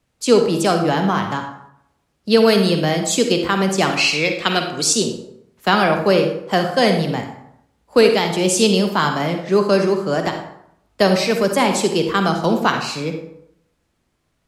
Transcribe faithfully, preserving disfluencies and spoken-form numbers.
就比较圆满了，因为你们去给他们讲时，他们不信，反而会很恨你们，会感觉心灵法门如何如何的。等师父再去给他们弘法时，